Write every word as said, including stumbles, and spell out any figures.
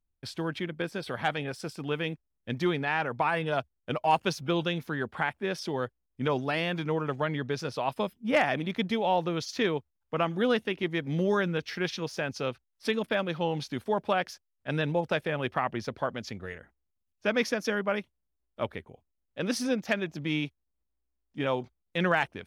a storage unit business or having assisted living and doing that, or buying a an office building for your practice, or, you know, land in order to run your business off of. Yeah, I mean, you could do all those too, but I'm really thinking of it more in the traditional sense of single family homes through fourplex and then multifamily properties, apartments and greater. Does that make sense to everybody? Okay, cool. And this is intended to be, you know, interactive.